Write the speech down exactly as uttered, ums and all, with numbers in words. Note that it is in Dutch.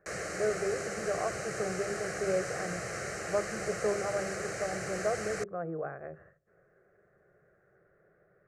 wil weten wie er achter zo'n winkel zit en wat die persoon allemaal interessant vindt. Dat mis ik wel heel erg.